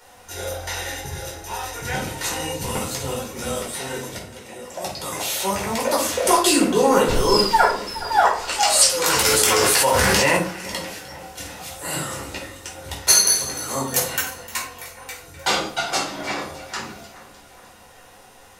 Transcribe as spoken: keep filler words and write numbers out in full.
What the fuck? What the fuck are you doing, dude? Still at this motherfucker, man. Okay.